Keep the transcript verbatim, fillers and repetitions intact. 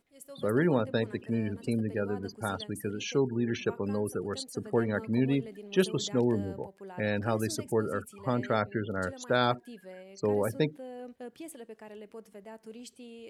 So I really want to thank the community who teamed together this past week because it showed leadership on those that were supporting our community just with snow removal and how they supported our contractors and our staff. So I think